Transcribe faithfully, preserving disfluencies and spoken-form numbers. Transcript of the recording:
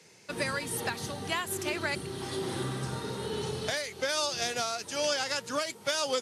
A very special guest. Hey, Rick. Hey, Bill and uh, Julie, I got Drake Bell with